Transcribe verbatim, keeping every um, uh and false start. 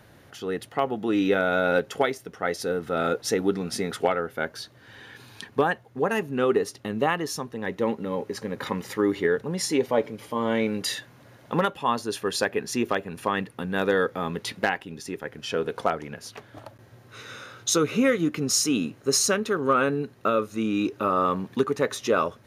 Actually, it's probably uh, twice the price of, uh, say, Woodland Scenics Water Effects. But what I've noticed, and that is something I don't know is going to come through here. Let me see if I can find... I'm going to pause this for a second and see if I can find another um, backing to see if I can show the cloudiness. So here you can see the center run of the um, Liquitex gel